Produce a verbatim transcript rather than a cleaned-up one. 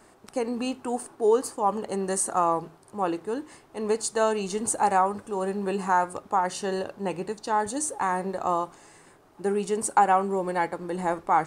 can be two poles formed in this uh, molecule, in which the regions around chlorine will have partial negative charges and uh, the regions around bromine atom will have partial